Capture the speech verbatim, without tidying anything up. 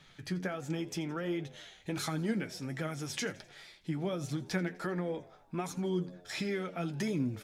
The two thousand eighteen raid in Khan Yunis in the Gaza Strip. He was Lieutenant Colonel Mahmoud Khir al-Din.